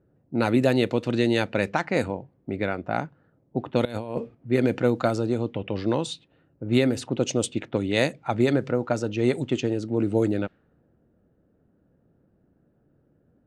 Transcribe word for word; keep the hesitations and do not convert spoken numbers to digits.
na vydanie potvrdenia pre takého migranta, u ktorého vieme preukázať jeho totožnosť, vieme v skutočnosti, kto je a vieme preukázať, že je utečenec kvôli vojne.